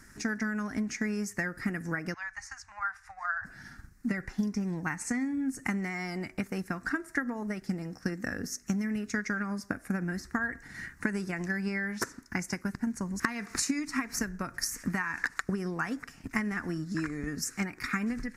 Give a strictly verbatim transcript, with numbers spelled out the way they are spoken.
journal entries. They're kind of regular. This is more for their painting lessons, and then if they feel comfortable, they can include those in their nature journals. But for the most part, for the younger years, I stick with pencils. I have two types of books that we like and that we use, and it kind of depends